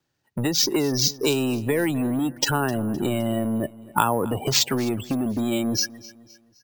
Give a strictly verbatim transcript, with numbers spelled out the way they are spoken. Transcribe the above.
This is a very unique time in our the history of human beings.